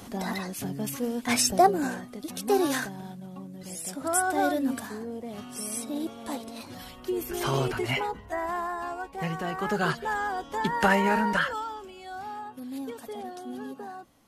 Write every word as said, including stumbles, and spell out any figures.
明日も生きてるよ。そう伝えるのが精一杯で。そうだね。やりたいことがいっぱいあるんだ。夢を語る君には